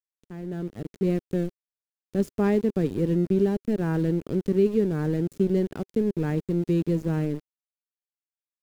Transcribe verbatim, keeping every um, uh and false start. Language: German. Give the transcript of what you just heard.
Teilnahme erklärte, dass beide bei ihren bilateralen und regionalen Zielen auf dem gleichen Wege seien.